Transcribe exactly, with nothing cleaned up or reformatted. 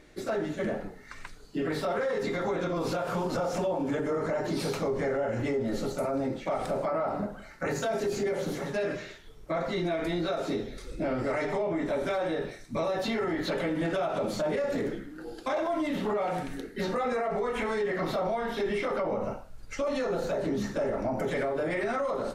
Ставить рядом. И представляете, какой это был заслон для бюрократического перерождения со стороны партаппарата. Представьте себе, что секретарь партийной организации, райкома и так далее, баллотируется кандидатом в Советы, а его не избрали. Избрали рабочего или комсомольца или еще кого-то. Что делать с таким секретарем? Он потерял доверие народа.